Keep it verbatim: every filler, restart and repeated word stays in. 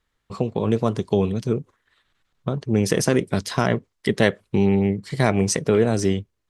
không có liên quan tới cồn các thứ. Đó, thì mình sẽ xác định là time cái tệp ừm, khách hàng mình sẽ tới là gì.